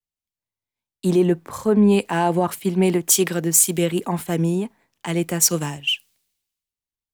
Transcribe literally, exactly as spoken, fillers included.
Il est le premier à avoir filmé le tigre de Sibérie en famille, à l'état sauvage.